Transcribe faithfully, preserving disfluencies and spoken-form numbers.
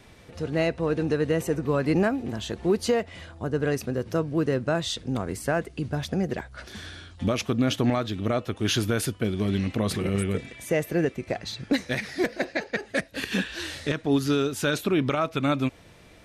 Turneje povodom devedeset godina naše kuće, odabrali smo da to bude baš Novi Sad i baš nam je drago. Baš kod nešto mlađeg brata koji je šezdeset pet godina proslavio ove godine. Sestra da ti kažem. E pa uz sestru i brata nadam